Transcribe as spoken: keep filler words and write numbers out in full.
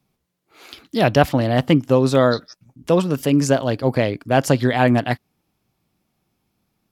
Yeah, definitely, and I think those are those are the things that, like, okay, that's like you're adding that ex